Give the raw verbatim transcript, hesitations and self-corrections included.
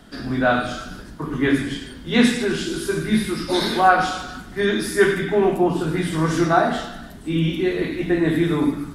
comunidades portuguesas. E estes serviços consulares que se articulam com os serviços regionais, e aqui tem havido